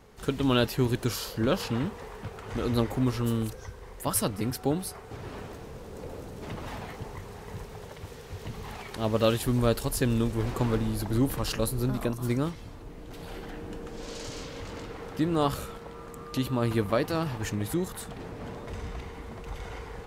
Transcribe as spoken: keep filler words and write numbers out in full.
Könnte man ja theoretisch löschen. Mit unserem komischen Wasserdingsbums. Aber dadurch würden wir ja trotzdem nirgendwo hinkommen, weil die sowieso verschlossen sind, die ganzen Dinger. Demnach gehe ich mal hier weiter. Habe ich schon durchsucht.